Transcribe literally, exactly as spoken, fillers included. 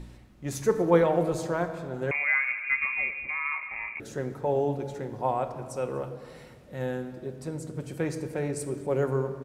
You strip away all distraction and there extreme cold, extreme hot, et cetera. And it tends to put you face to face with whatever